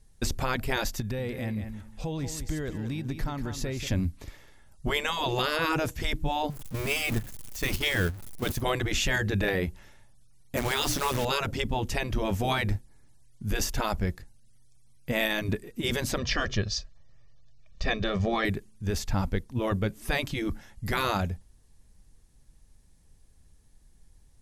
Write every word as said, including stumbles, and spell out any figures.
This podcast today, and Holy Spirit lead the conversation. We know a lot of people need to hear what's going to be shared today, and we also know that a lot of people tend to avoid this topic, and even some churches tend to avoid this topic, Lord. But thank you, God,